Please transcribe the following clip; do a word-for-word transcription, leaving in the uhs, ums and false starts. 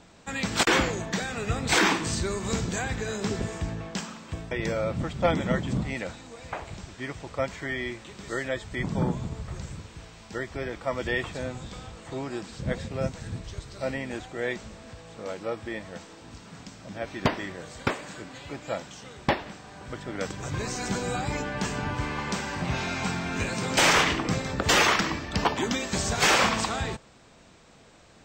Uh, first time in Argentina. Beautiful country, very nice people, very good accommodations, food is excellent, hunting is great, so I love being here. I'm happy to be here. Good, good time. Muchas gracias.